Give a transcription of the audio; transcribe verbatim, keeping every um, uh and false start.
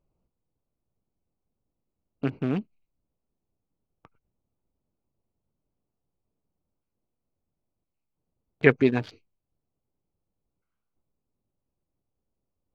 Ujú. ¿Qué opinas?